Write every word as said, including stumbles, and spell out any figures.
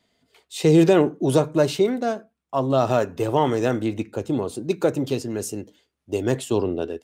Şehirden uzaklaşayım da Allah'a devam eden bir dikkatim olsun. Dikkatim kesilmesin demek zorunda dedi.